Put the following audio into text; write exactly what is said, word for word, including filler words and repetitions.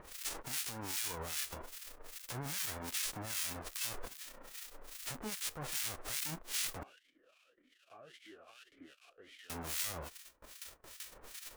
After you arrive, and now it's now in the profit. At the expression of frightened, in the world.